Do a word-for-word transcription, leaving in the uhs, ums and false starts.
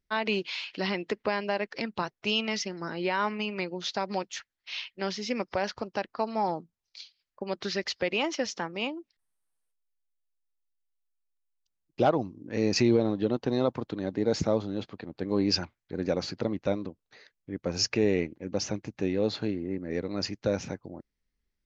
y la gente puede andar en patines en Miami, me gusta mucho. No sé si me puedas contar como, como tus experiencias también. Claro, eh, sí, bueno, yo no he tenido la oportunidad de ir a Estados Unidos porque no tengo visa, pero ya la estoy tramitando. Lo que pasa es que es bastante tedioso y, y me dieron una cita hasta como